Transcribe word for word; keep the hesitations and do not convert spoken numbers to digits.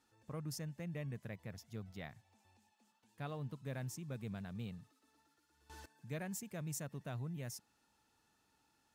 Produsen Ten dan The Trackers Jogja. Kalau untuk garansi bagaimana Min? Garansi kami satu tahun ya.